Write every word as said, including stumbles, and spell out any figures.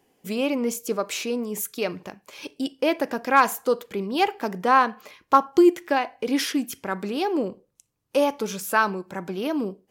уверенности в общении с кем-то. И это как раз тот пример, когда попытка решить проблему, эту же самую проблему,